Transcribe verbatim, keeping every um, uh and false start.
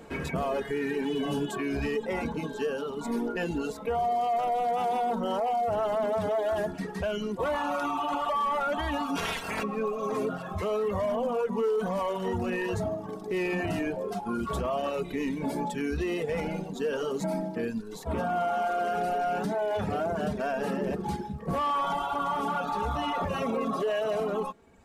Talking to the angels in the sky. And when the Lord is with you, the Lord will always hear you. Talking to the angels in the sky. Talk to the angels